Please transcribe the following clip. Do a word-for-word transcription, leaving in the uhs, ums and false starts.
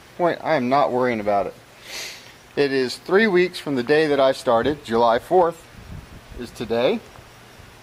point, I am not worrying about it. It is three weeks from the day that I started. July fourth is today.